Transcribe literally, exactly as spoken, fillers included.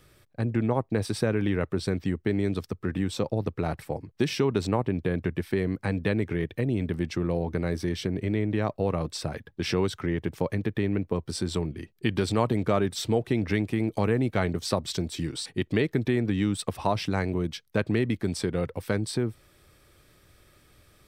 and do not necessarily represent the opinions of the producer or the platform. This show does not intend to defame and denigrate any individual or organization in India or outside. The show is created for entertainment purposes only. It does not encourage smoking, drinking, or any kind of substance use. It may contain the use of harsh language that may be considered offensive,